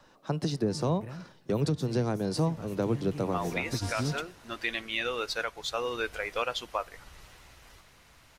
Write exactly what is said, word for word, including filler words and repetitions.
한 뜻이 돼서 영적 전쟁하면서 응답을 드렸다고 합니다.